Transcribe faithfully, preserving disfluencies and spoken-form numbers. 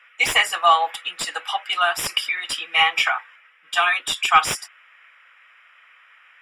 This has evolved into the popular security mantra, "Don't trust